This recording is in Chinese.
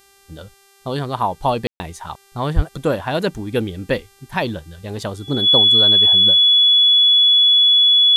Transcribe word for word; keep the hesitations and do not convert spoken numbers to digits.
了。然后我想说好泡一杯奶茶，然后我想不对，还要再补一个棉被，太冷了，两个小时不能动，坐在那边很冷。